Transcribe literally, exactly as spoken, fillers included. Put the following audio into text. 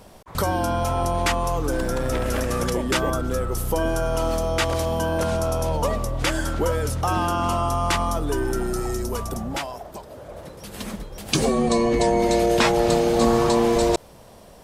Calling a young nigga fall. Where's Ollie with the motherfucker?